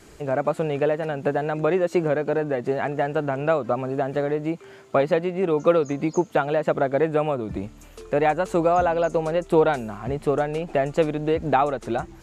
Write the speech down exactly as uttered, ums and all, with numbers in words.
घरापासून निघाल्याच्या नंतर त्यांना बरीच अशी घरं करत जायचे आणि त्यांचा धंदा होता, म्हणजे त्यांच्याकडे जी पैशाची जी रोकड होती ती खूप चांगल्या अशा प्रकारे जमत होती। तर याचा सुगावा लागला तो म्हणजे चोरांना, आणि चोरांनी त्यांच्या विरुद्ध एक डाव रचला।